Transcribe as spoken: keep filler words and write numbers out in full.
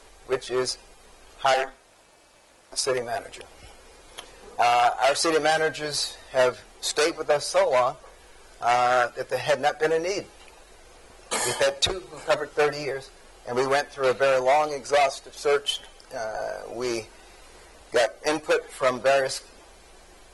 which is hire a city manager. Uh, our city managers have stayed with us so long uh, that there had not been a need. We've had two who covered thirty years, and we went through a very long, exhaustive search. Uh, we got input from various